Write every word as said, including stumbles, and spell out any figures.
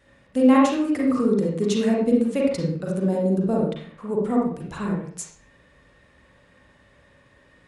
They naturally concluded that you had been the victim of the men in the boat, who were probably pirates.